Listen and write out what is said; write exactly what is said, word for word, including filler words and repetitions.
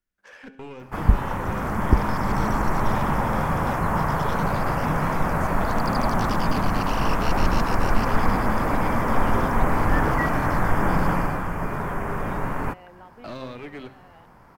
هو الدنيا اه الراجل